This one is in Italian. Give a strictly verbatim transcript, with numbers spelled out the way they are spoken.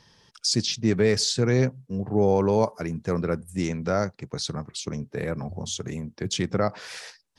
se ci deve essere un ruolo all'interno dell'azienda, che può essere una persona interna, un consulente, eccetera,